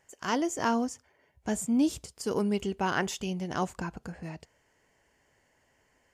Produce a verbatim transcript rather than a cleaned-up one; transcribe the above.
alles aus, was nicht zur unmittelbar anstehenden Aufgabe gehört.